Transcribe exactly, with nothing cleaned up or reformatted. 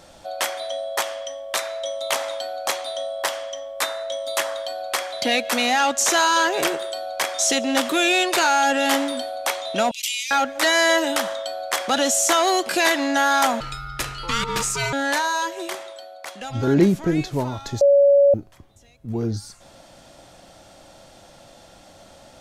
Take me outside, sit in the green garden. Nobody out there, but it's okay now. The leap into artist was